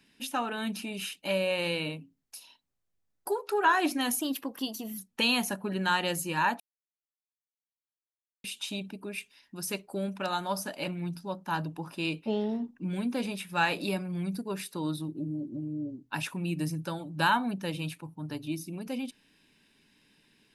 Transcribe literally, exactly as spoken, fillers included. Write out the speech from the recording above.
restaurantes é, culturais, né? Assim, tipo, que, que tem essa culinária asiática, típicos, você compra lá, nossa, é muito lotado, porque Sim. muita gente vai e é muito gostoso o, o- as comidas, então dá muita gente por conta disso, e muita gente